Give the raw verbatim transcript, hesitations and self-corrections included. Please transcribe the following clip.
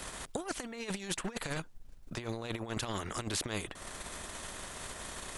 Or they may have used wicker, the young lady went on, undismayed.